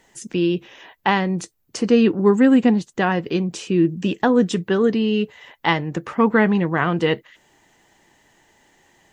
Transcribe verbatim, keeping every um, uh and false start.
V. And today we're really going to dive into the eligibility and the programming around it.